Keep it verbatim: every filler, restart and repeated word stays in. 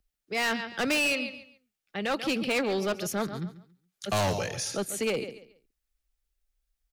Yeah, I mean, I know King K. Rool's up to something. Let's, Always. Let's see it.